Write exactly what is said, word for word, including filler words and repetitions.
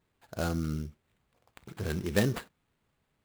ähm, ein Event